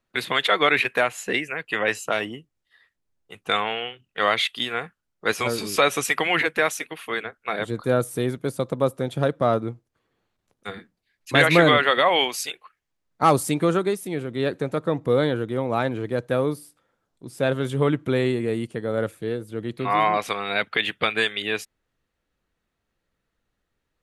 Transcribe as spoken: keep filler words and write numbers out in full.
Principalmente agora, o G T A seis, né? Que vai sair. Então, eu acho que, né? Vai ser um Ah, sucesso assim como o G T A cinco foi, né? Na época. G T A seis o pessoal tá bastante hypado. Né? Você Mas, já chegou a mano, jogar o cinco? ah, o cinco eu joguei sim, eu joguei tanto a campanha, joguei online, joguei até os, os servers de roleplay aí que a galera fez, joguei todos os... Nossa, mano, na época de pandemia,